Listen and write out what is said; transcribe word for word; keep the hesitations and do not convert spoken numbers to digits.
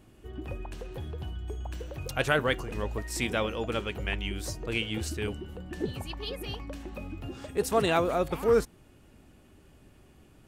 I tried right-clicking real quick to see if that would open up like menus like it used to. Easy peasy. It's funny. I, I before this.